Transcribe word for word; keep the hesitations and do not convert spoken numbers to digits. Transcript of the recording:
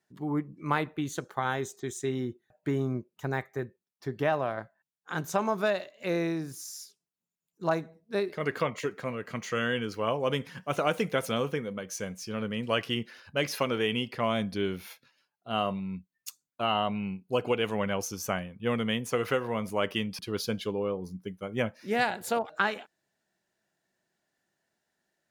we might be surprised to see being connected together. And some of it is like they, kind of contra- kind of contrarian as well. I mean, I, th- I think that's another thing that makes sense. You know what I mean? Like he makes fun of any kind of um, um, like what everyone else is saying. You know what I mean? So if everyone's like into essential oils and things like that, yeah, yeah. So I.